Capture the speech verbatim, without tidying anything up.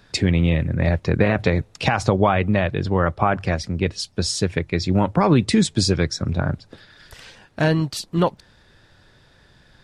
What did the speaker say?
tuning in, and they have to they have to cast a wide net, is where a podcast can get as specific as you want, probably too specific sometimes. And not